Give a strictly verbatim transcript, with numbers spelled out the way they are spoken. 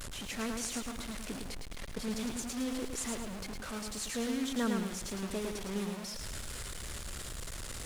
She tried to stop at her feet, but intensity of excitement had caused a strange numbness to invade her limbs.